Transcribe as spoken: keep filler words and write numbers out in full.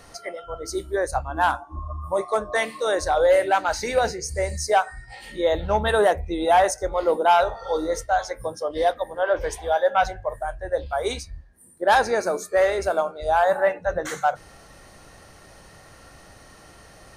en el municipio de Samaná. Muy contento de saber la masiva asistencia y el número de actividades que hemos logrado. Hoy esta se consolida como uno de los festivales más importantes del país. Gracias a ustedes, a la unidad de rentas del departamento.